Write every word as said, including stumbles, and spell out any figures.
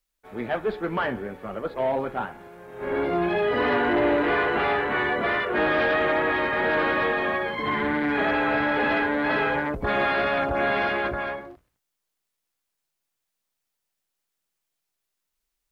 We have this reminder in front of us all the time.